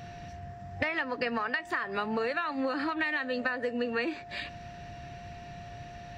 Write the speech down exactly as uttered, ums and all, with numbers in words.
Đây là một cái món đặc sản mà mới vào mùa, hôm nay là mình vào rừng mình mới